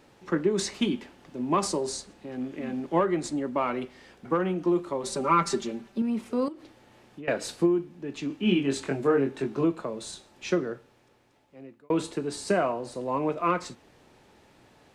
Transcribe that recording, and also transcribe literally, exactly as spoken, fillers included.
produce heat, the muscles and, and organs in your body burning glucose and oxygen. You mean food? Yes, food that you eat is converted to glucose, sugar, and it goes to the cells along with oxygen.